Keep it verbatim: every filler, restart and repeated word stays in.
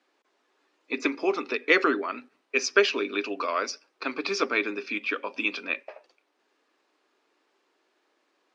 It's important that everyone, especially little guys, can participate in the future of the internet.